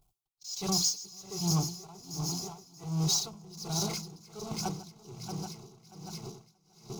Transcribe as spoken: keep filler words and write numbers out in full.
Science expérimentale gagne son visage comme à